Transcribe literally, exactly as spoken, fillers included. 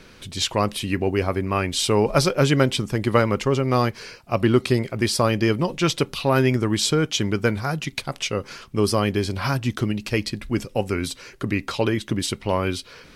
to describe to you what we have in mind. So as as you mentioned, thank you very much, Rosa and I, I'll be looking at this idea of not just the planning, the researching, but then how do you capture those ideas and how do you communicate it with others? Could be colleagues, could be suppliers,